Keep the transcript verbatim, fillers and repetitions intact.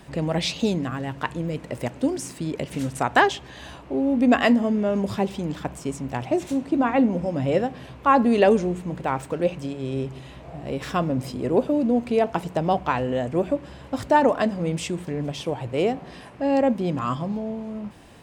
كمرشحين على قائمة افاق تونس في ألفين وتسعة عشر، وبما انهم مخالفين للخط السياسي نتاع الحزب وكما علموا هما هذا قعدوا يلوجوا، ممكن تعرف كل واحد يخمم في روحه، دونك يلقى في موقع لروحه، اختاروا انهم يمشوا في المشروع هذايا. ربي معاهم و